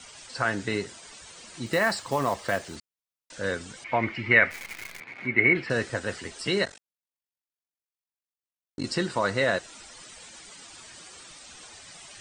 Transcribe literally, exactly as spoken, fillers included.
tegn ved, i deres grundopfattelse, øh, om de her i det hele taget kan reflektere. I tilføjer her, at